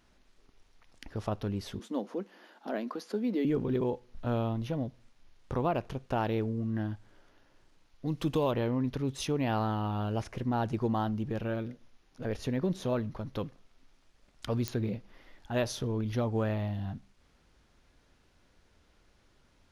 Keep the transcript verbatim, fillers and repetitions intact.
che ho fatto lì su Snowfall. Allora, in questo video io volevo, uh, diciamo, provare a trattare un, un tutorial, un'introduzione alla schermata, i comandi per la versione console, in quanto ho visto che adesso il gioco è